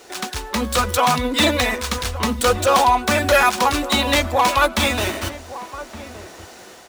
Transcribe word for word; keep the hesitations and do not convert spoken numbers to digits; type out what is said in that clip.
Mtoto wa mjini, mtoto wa mpinde hapa mjini kwa makini.